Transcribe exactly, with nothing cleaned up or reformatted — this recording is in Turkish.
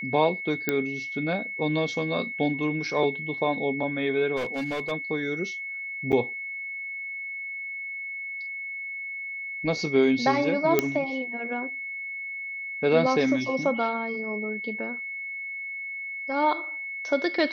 Bal döküyoruz üstüne. Ondan sonra dondurulmuş ahududu falan orman meyveleri var. Onlardan koyuyoruz. Bu. Nasıl bir öğün Ben sizce? yulaf Yorumunuz. sevmiyorum. Neden Yulafsız olsa sevmiyorsunuz? daha iyi olur gibi. Ya tadı kötü